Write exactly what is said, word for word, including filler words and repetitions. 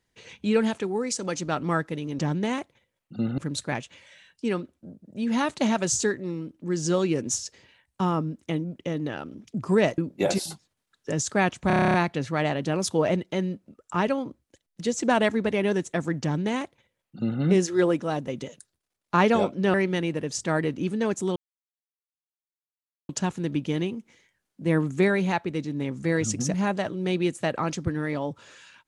You don't have to worry so much about marketing and done that mm-hmm. from scratch. You know, you have to have a certain resilience um, and and um, grit yes. to uh, scratch practice right out of dental school. And and I don't, just about everybody I know that's ever done that mm-hmm. is really glad they did. I don't yep. know very many that have started, even though it's a little tough in the beginning, they're very happy they did, and they're very mm-hmm. successful. Have that, maybe it's that entrepreneurial